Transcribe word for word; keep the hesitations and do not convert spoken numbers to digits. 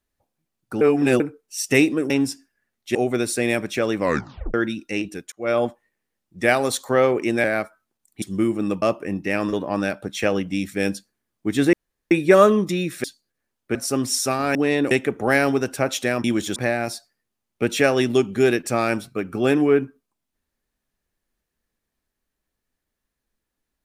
Gloom statement wins over the Saint Apichelli Var thirty-eight to twelve. Dallas Crow in that half, he's moving the up and down on that Pacelli defense, which is a, a young defense, but some sign win. Jacob Brown with a touchdown. He was just pass. Pacelli looked good at times, but Glenwood